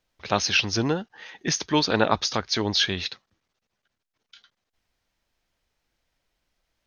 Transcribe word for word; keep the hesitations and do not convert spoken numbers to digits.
klassischen Sinne ist bloß eine Abstraktionsschicht.